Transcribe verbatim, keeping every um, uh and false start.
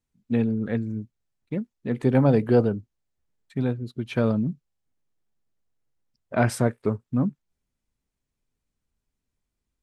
El, el, ¿qué? El teorema de Gödel. Sí lo has escuchado, ¿no? Exacto, ¿no?